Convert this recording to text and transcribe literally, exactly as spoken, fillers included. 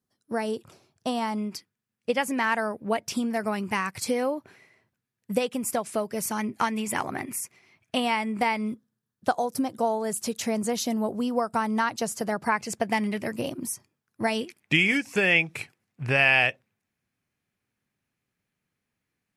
right? And it doesn't matter what team they're going back to, they can still focus on on these elements. And then the ultimate goal is to transition what we work on not just to their practice, but then into their games, right? Do you think that